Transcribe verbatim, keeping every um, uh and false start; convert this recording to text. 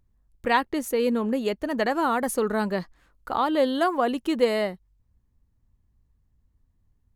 Practice செய்யணும்னு எத்தன தடவ ஆட சொல்றாங்க, காலெல்லாம் வலிக்குதே.